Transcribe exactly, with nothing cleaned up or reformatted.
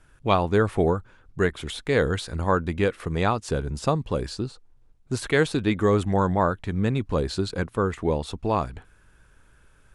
While, therefore, bricks are scarce and hard to get from the outset in some places, the scarcity grows more marked in many places at first well supplied.